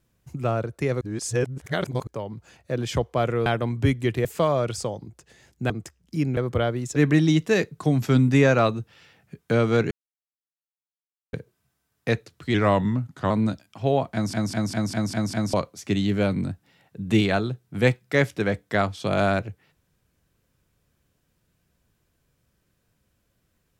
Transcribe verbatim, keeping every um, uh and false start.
där tv-huset kan mot dem eller shoppar runt när de bygger till för sånt nämnt inöver på det här viset. Vi blir lite konfunderad över ett program kan ha en, en, en, en, en, en, en skriven del vecka efter vecka, så är